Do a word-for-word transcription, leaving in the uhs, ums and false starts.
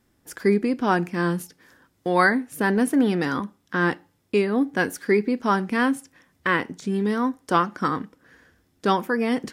It's creepy podcast, or send us an email at ew, that's creepy podcast at gmail dot com. Don't forget to